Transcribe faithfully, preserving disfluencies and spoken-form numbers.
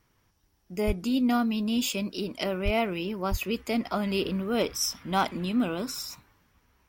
The denomination in Ariary was written only in words, not numerals.